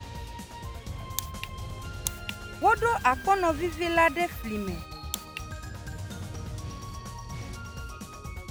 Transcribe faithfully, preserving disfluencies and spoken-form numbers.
Woɖo akpɔnɔ vivi la ɖe fli me.